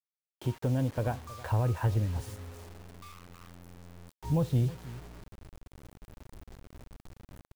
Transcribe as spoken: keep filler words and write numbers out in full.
きっと何かが変わり始めます。もし